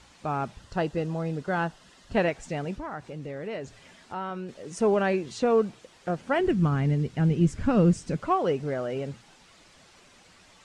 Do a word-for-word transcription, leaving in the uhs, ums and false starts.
uh, type in Maureen McGrath, TEDx Stanley Park, and there it is. Um, so when I showed a friend of mine in the, on the East Coast, a colleague really, and